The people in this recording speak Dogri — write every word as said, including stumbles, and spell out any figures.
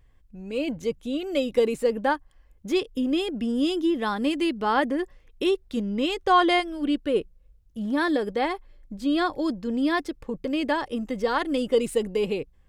में जकीन नेईं करी सकदा जे इ'नें बीएं गी राह्ने दे बाद एह् किन्ने तौले ङूरी पे! इ'यां लगदा ऐ जि'यां ओह् दुनिया च फुटने दा इंतजार नेईं करी सकदे हे।